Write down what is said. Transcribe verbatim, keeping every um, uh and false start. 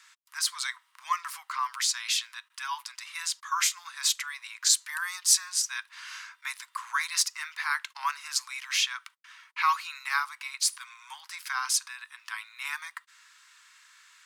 This was a wonderful conversation that delved into his personal history, the experiences that made the greatest impact on his leadership, how he navigates the multifaceted and dynamic